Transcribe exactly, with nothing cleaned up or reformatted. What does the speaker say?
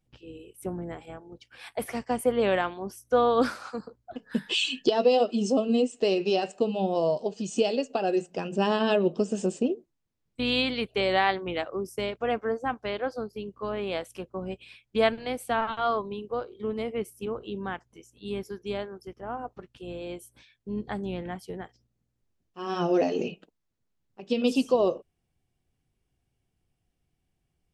que se homenajea mucho. Es que acá celebramos todo. Ya veo, ¿y son este días como oficiales para descansar o cosas así? Sí, literal, mira, usted, por ejemplo, en San Pedro son cinco días que coge viernes, sábado, domingo, lunes festivo y martes. Y esos días no se trabaja porque es mm, a nivel nacional. Ah, órale. Aquí en Sí. México